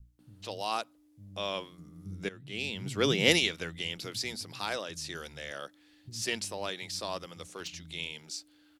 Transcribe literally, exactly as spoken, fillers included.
a lot of their games, really any of their games. I've seen some highlights here and there since the Lightning saw them in the first two games